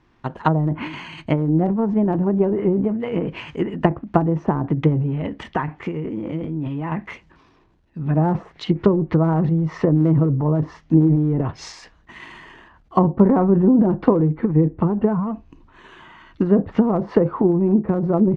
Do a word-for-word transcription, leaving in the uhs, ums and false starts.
ale nervózně nadhodil tak padesát devět, tak nějak vrásčitou tváří se myhl bolestný výraz. Opravdu natolik vypadám? Zeptala se chůvinka za